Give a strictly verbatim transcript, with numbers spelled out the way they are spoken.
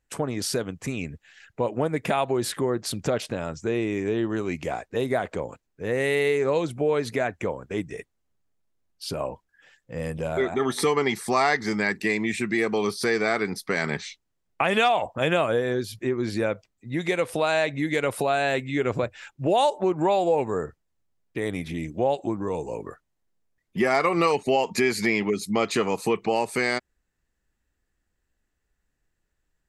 twenty seventeen. But when the Cowboys scored some touchdowns, they they really got they got going. They those boys got going. They did. So, and uh, there, there were so many flags in that game. You should be able to say that in Spanish. I know, I know. It was it was. Uh, you get a flag, you get a flag, you get a flag. Walt would roll over. Danny G. Walt would roll over. Yeah, I don't know if Walt Disney was much of a football fan.